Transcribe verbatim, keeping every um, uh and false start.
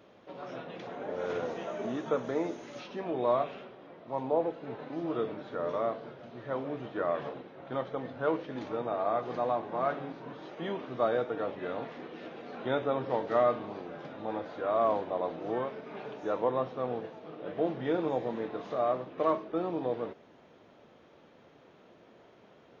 É, e também estimular uma nova cultura no Ceará de reuso de água, que nós estamos reutilizando a água da lavagem dos filtros da ETA Gavião, que antes eram jogados no manancial, na lagoa, e agora nós estamos bombeando novamente essa água, tratando novamente.